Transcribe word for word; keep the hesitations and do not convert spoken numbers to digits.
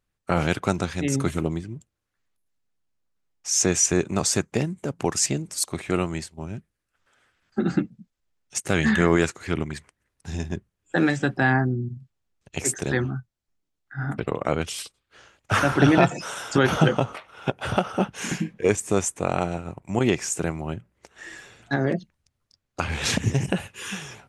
A ver cuánta gente Sí, escogió lo mismo. Sese- no, setenta por ciento escogió lo mismo, ¿eh? Está bien, yo voy a escoger lo mismo. no está tan Extremo. extrema. Ajá. Pero a ver. La primera es su extremo. Esto está muy extremo, ¿eh? A ver. A ver.